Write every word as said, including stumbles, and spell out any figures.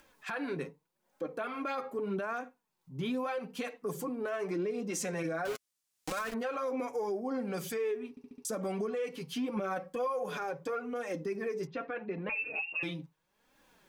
hande to Tambacounda diwan keɗɗo funnaange leydi Sénégal ma nyalawma o wul no feewi sabu nguleki kima tow ha tolno e degreji capanɗe nayi